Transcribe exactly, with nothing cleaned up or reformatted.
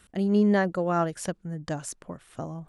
and he need not go out except in the dusk, poor fellow.